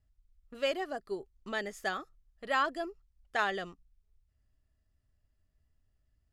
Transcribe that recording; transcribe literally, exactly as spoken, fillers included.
వెఱవకు మనసా రాగం తాళం